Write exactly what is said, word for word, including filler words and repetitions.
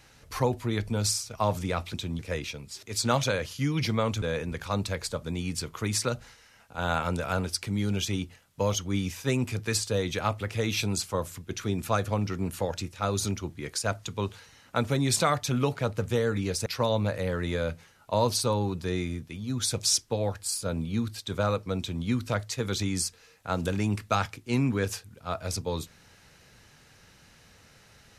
appropriateness of the applicant indications. It's not a huge amount of it in the context of the needs of Creeslough uh, and, and its community, but we think at this stage applications for, for between five hundred and forty thousand would be acceptable. And when you start to look at the various trauma area, also the, the use of sports and youth development and youth activities and the link back in with, uh, I suppose,